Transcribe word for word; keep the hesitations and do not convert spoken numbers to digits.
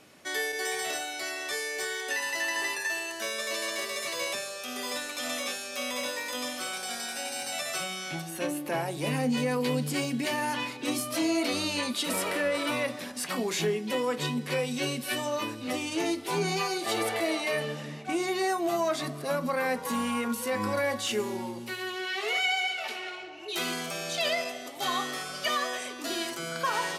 Состояние у тебя истерическое. Скушай, доченька, яйцо диетическое. Или, может, обратимся к врачу?